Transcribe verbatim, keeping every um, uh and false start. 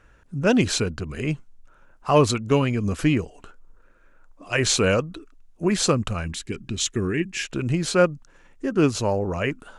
Then he said to me, "How's it going in the field?" I said, "We sometimes get discouraged," and he said, "It is all right.